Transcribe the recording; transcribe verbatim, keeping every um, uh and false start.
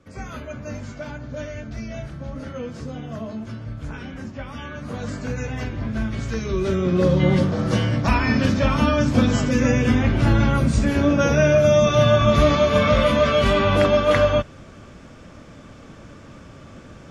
When they start playing the Emperor song, time is gone and busted and I'm still alone. Time is gone and busted and I'm still alone.